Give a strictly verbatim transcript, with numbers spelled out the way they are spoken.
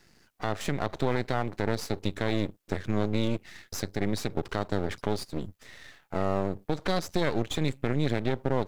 a všem aktualitám, které se týkají technologií, se kterými se potkáte ve školství. Podcast je určený v první řadě pro